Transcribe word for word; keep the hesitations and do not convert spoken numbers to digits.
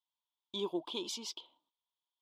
Irokesisk